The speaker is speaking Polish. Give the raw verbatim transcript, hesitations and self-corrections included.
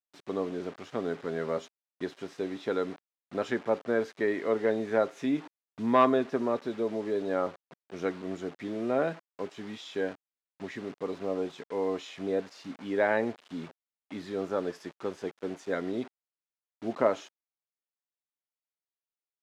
ponownie zaproszony, ponieważ jest przedstawicielem naszej partnerskiej organizacji. Mamy tematy do omówienia, rzekłbym, że pilne. Oczywiście musimy porozmawiać o śmierci Iranki i związanych z tych konsekwencjami. Łukasz,